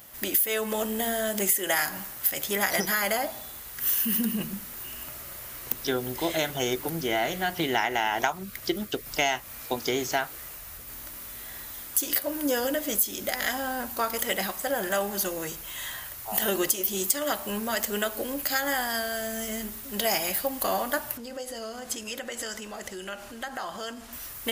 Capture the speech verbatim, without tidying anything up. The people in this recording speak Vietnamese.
bị fail môn uh, lịch sử Đảng, phải thi lại lần hai đấy. Trường của em thì cũng dễ, nó thi lại là đóng chín mươi k. Còn chị thì sao? Chị không nhớ nữa vì chị đã qua cái thời đại học rất là lâu rồi. Thời của chị thì chắc là mọi thứ nó cũng khá là rẻ, không có đắt như bây giờ. Chị nghĩ là bây giờ thì mọi thứ nó đắt đỏ hơn.